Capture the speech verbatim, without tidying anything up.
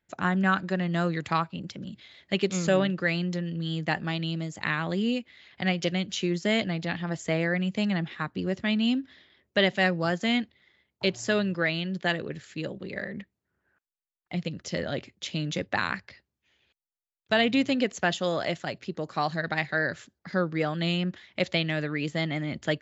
I'm not going to know you're talking to me. Like, it's mm-hmm. so ingrained in me that my name is Allie, and I didn't choose it, and I didn't have a say or anything, and I'm happy with my name. But if I wasn't, it's so ingrained that it would feel weird, I think, to like change it back. But I do think it's special if like people call her by her her real name, if they know the reason, and it's like